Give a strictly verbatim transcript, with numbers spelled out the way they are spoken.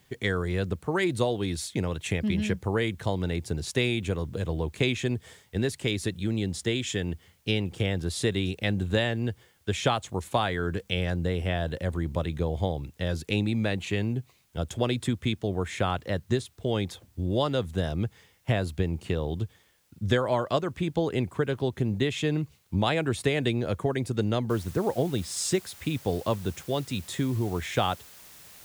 area. The parade's always, you know, at a championship mm-hmm. parade culminates in a stage at a, at a location, in this case at Union Station in Kansas City, and then the shots were fired and they had everybody go home. As Amy mentioned, uh, twenty-two people were shot. At this point, one of them has been killed. There are other people in critical condition. My understanding, according to the numbers, that there were only six people of the twenty-two who were shot